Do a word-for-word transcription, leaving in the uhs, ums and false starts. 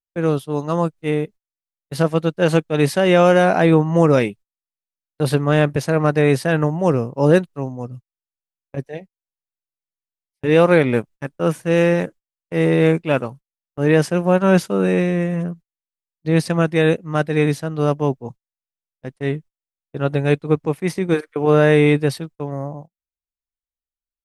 pero supongamos que esa foto está desactualizada y ahora hay un muro ahí. Entonces me voy a empezar a materializar en un muro o dentro de un muro. ¿Cachai? Sería horrible. Entonces, eh, claro, podría ser bueno eso de, de irse material- materializando de a poco. ¿Cachai? Que no tengáis tu cuerpo físico y que podáis decir como